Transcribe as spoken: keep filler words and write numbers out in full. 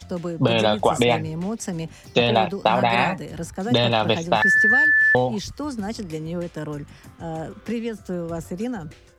Чтобы поделиться своими эмоциями по поводу награды, рассказать, как проходил фестиваль и что значит для нее эта роль. Приветствую вас, Ирина.